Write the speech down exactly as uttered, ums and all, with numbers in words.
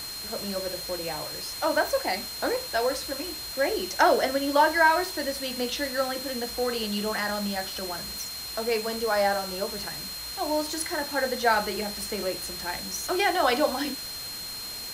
put me over the forty hours. Oh, that's okay. Okay, that works for me. Great. Oh, and when you log your hours for this week, make sure you're only putting the forty and you don't add on the extra ones. Okay, when do I add on the overtime? Oh, well, it's just kind of part of the job that you have to stay late sometimes. Oh, yeah, no, I don't mind.